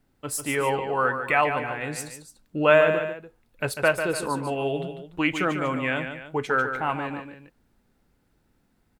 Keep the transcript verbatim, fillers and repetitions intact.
steel or galvanized, lead, asbestos or mold, bleach or ammonia, which are common